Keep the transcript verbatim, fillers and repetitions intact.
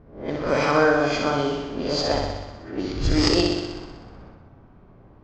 and put however much money we spent. three, three, eight.